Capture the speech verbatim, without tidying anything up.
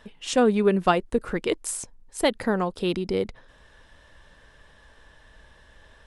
"Shall you invite the crickets?" said Colonel Katydid.